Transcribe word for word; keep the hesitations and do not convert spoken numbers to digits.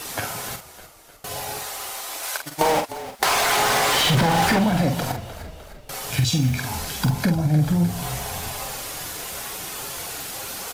기독교만 해도, 개신교, 기독교만 해도